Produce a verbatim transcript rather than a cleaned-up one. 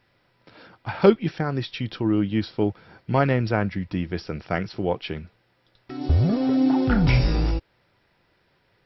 I hope you found this tutorial useful. My name's Andrew Devis and thanks for watching.